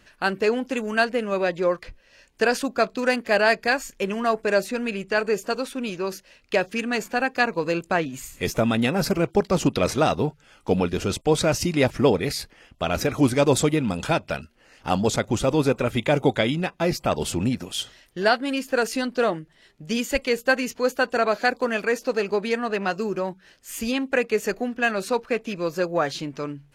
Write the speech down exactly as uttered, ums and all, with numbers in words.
ante un tribunal de Nueva York, tras su captura en Caracas en una operación militar de Estados Unidos que afirma estar a cargo del país. Esta mañana se reporta su traslado, como el de su esposa Cilia Flores, para ser juzgados hoy en Manhattan, ambos acusados de traficar cocaína a Estados Unidos. La administración Trump dice que está dispuesta a trabajar con el resto del gobierno de Maduro siempre que se cumplan los objetivos de Washington.